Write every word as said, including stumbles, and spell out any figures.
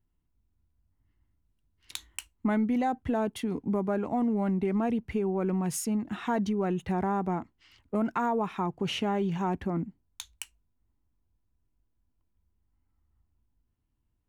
Mambila Plateau babal on wonde mari pewol masin ha diwal Taraba, ɗon awa haako shayi ha ton.